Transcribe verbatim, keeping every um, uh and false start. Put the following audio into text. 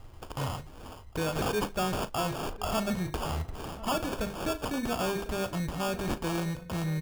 Der Assistent aus Hammerhütte. Heute ist das vierzehnte Alter und heute stehen